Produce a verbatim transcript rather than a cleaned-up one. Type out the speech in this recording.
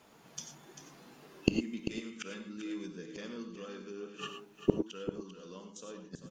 He became friendly with the camel driver who traveled alongside him.